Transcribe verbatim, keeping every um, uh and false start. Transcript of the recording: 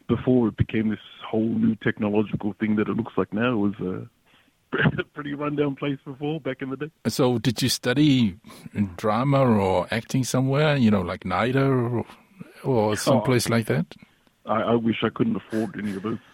before it became this whole new technological thing that it looks like now. It was a pretty rundown place before, back in the day. So did you study drama or acting somewhere, you know, like NIDA or, or someplace oh, like that? I, I wish I couldn't afford any of those